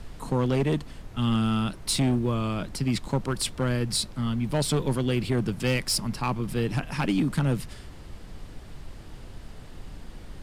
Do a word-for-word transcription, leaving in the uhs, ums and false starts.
correlated uh, to uh, to these corporate spreads. Um, you've also overlaid here the V I X on top of it. H- how do you kind of